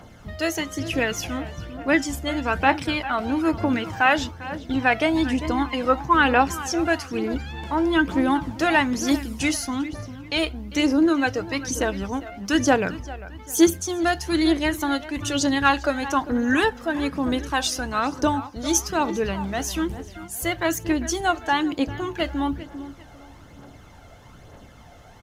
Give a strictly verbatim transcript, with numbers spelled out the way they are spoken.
de cette situation, Walt Disney ne va pas créer un nouveau court-métrage, il va gagner du temps et reprend alors Steamboat Willie en y incluant de la musique, du son et des onomatopées qui serviront de dialogue. Si Steamboat Willie reste dans notre culture générale comme étant le premier court-métrage sonore dans l'histoire de l'animation, c'est parce que Dinner Time est complètement